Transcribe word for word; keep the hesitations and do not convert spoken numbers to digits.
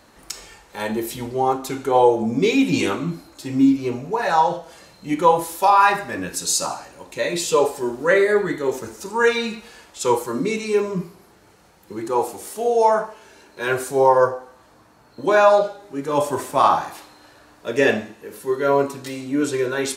And if you want to go medium to medium well, you go five minutes aside, okay? So for rare, we go for three. So for medium, we go for four. And for well, we go for five. Again, if we're going to be using a nice